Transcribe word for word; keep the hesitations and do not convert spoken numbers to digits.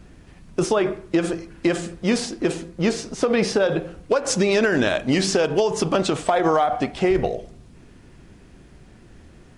It's like if, if, you, if you, somebody said, what's the internet? And you said, well, it's a bunch of fiber optic cable.